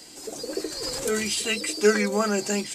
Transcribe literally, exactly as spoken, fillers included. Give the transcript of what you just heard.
thirty-six, thirty-one, I think.